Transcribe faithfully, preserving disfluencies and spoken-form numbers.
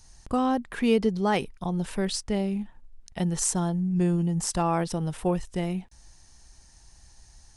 God created light on the first day, and the sun, moon, and stars on the fourth day.